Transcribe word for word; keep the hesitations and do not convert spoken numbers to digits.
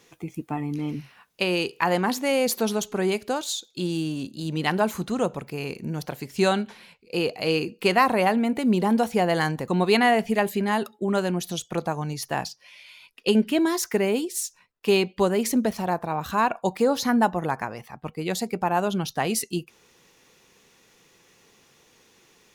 participar en él. Eh, además de estos dos proyectos y, y mirando al futuro, porque nuestra ficción eh, eh, queda realmente mirando hacia adelante, como viene a decir al final uno de nuestros protagonistas, ¿en qué más creéis que podéis empezar a trabajar o qué os anda por la cabeza? Porque yo sé que parados no estáis y